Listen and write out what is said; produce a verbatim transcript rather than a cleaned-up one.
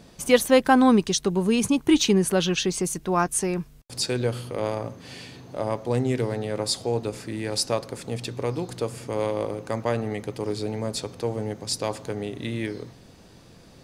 Министерства экономики, чтобы выяснить причины сложившейся ситуации. В целях планирования расходов и остатков нефтепродуктов компаниями, которые занимаются оптовыми поставками и